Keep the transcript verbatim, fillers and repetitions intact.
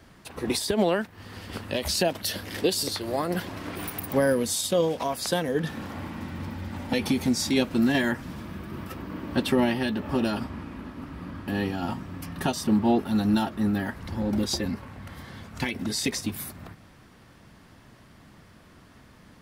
It's pretty similar, except this is the one where it was so off-centered, like you can see up in there. That's where I had to put a, a uh, custom bolt and a nut in there to hold this in. Tighten to sixty